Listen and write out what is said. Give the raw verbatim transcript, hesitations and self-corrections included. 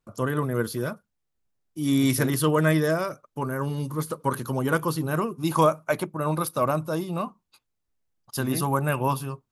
de la universidad y se le hizo buena idea poner un restaurante, porque como yo era cocinero, dijo, hay que poner un restaurante ahí, ¿no? Se le hizo Ujú. buen negocio.